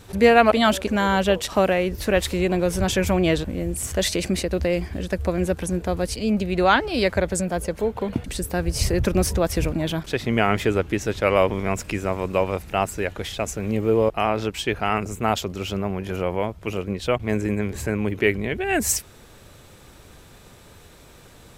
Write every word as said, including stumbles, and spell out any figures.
Zbieramy pieniążki na rzecz chorej córeczki jednego z naszych żołnierzy, więc też chcieliśmy się tutaj, że tak powiem, zaprezentować indywidualnie i jako reprezentacja pułku i przedstawić trudną sytuację żołnierza. Wcześniej miałem się zapisać, ale obowiązki zawodowe w pracy jakoś czasu nie było, a że przyjechałem z naszą drużyną młodzieżową, pożarniczą, między innymi syn mój biegnie, więc